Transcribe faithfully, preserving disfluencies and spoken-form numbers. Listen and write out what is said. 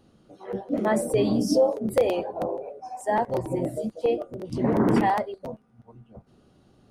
Maseizo nzego zakoze zite mu gihugu cyarimo